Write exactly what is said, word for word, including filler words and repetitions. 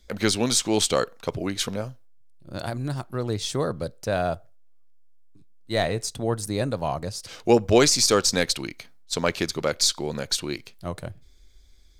Because when does school start? A couple weeks from now? I'm not really sure, but uh, yeah, it's towards the end of August. Well, Boise starts next week, so my kids go back to school next week. Okay.